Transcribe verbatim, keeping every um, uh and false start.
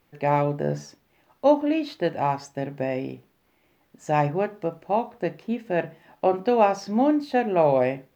gaudes, och lichtet as derbij. Zij hoort bepakte kiefer en toe as muncher looi.